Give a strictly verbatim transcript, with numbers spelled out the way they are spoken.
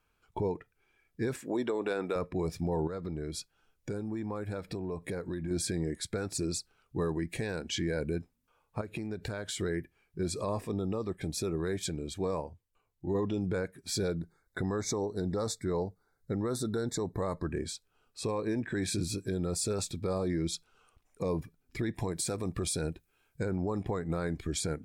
Quote, if we don't end up with more revenues, then we might have to look at reducing expenses where we can, she added. Hiking the tax rate is often another consideration as well. Rodenbeck said commercial, industrial, and residential properties saw increases in assessed values of three point seven percent and one point nine percent